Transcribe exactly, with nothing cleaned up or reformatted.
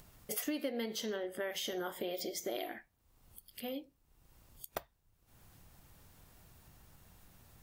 a three-dimensional version of it is there. Okay?